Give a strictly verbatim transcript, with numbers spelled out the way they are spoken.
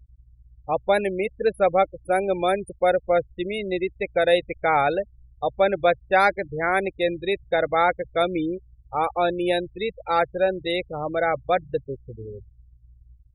अपन मित्र सभक संग मंच पर पश्चिमी नृत्य करैत काल अपन बच्चाक ध्यान केंद्रित करबाक कमी आ अनियंत्रित आचरण देखि हमरा बड्ड दुख भेल।